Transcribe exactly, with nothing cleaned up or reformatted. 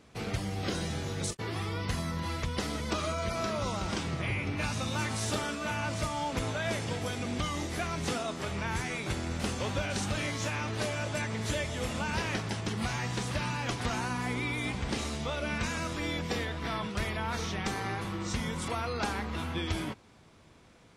There's things out there that can take your life. You might just die of pride, but I'll be there come rain or shine. See, it's what I like to do.